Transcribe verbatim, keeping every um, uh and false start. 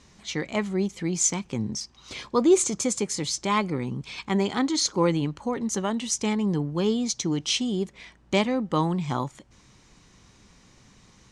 every three seconds. Well, these statistics are staggering, and they underscore the importance of understanding the ways to achieve better bone health